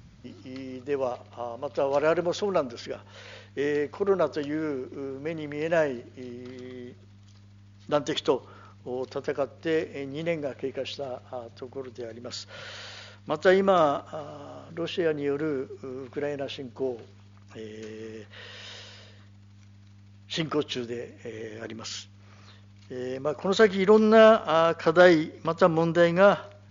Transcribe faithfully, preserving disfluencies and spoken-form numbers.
ではまた我々もそうなんですが、コロナという目に見えない難敵と戦ってにねんが経過したところであります。また今ロシアによるウクライナ侵攻、えー、進行中であります。えーまあ、この先いろんな課題また問題が